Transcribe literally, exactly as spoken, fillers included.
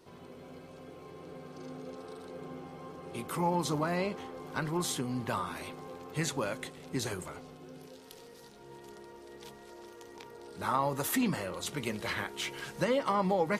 He crawls away and will soon die. His work is over. Now the females begin to hatch. They are more